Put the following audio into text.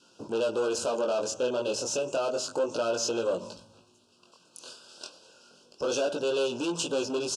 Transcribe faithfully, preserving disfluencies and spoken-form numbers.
Vereadores favoráveis permaneçam sentados, contrários se levantam. Projeto de Lei vinte, dois mil e